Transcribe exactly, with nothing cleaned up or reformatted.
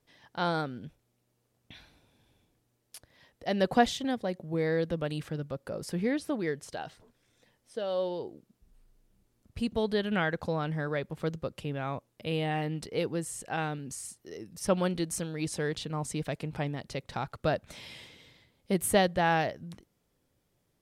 Um, and the question of like where the money for the book goes. So here's the weird stuff. So People did an article on her right before the book came out, and it was um, s- someone did some research, and I'll see if I can find that TikTok, but it said that